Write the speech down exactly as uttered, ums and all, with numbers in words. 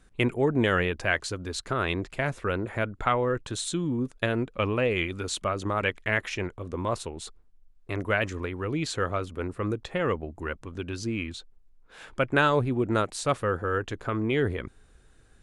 In ordinary attacks of this kind, Catherine had power to soothe and allay the spasmodic action of the muscles, and gradually release her husband from the terrible grip of the disease. But now he would not suffer her to come near him.